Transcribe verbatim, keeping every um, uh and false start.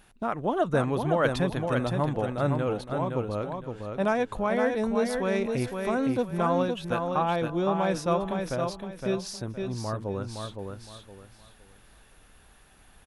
Not one of them was more attentive than the humble and unnoticed Wogglebug, and I acquired in this way a fund of knowledge that I will myself confess is simply marvelous.